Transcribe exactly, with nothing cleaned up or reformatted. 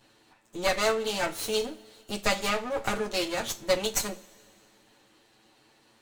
Lleveu-li el fil i talleu-lo a rodelles de mig centímetre